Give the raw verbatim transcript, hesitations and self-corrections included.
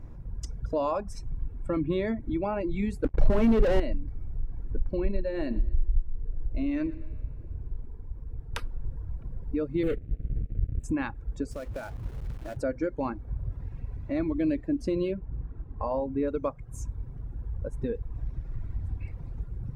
clogs from here, you want to use the pointed end, the pointed end, and you'll hear it snap just like that. That's our drip line. And we're going to continue all the other buckets. Let's do it.